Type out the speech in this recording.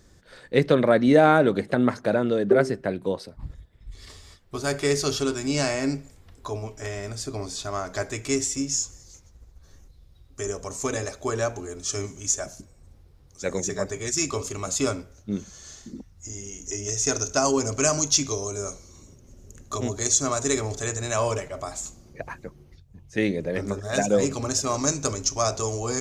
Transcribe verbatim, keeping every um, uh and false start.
Esto en realidad lo que están mascarando detrás es tal cosa. Vos sabés que eso yo lo tenía en, como, eh, no sé cómo se llama, catequesis, pero por fuera de la escuela, porque yo hice, La hice catequesis y confirmación. Mm. Y, y es cierto, estaba bueno, pero era muy chico, boludo. Como mm. que es una materia que me gustaría tener ahora, capaz. Claro. Sí, que tenés más claro. Ahí como en ese momento me chupaba todo un